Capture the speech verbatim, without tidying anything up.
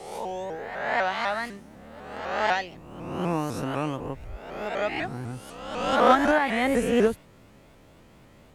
trabajaban para alguien. No, cerraron la propia. ¿Cuándo darían decididos?